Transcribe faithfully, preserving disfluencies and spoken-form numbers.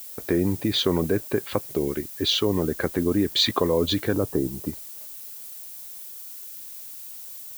latenti sono dette fattori e sono le categorie psicologiche latenti.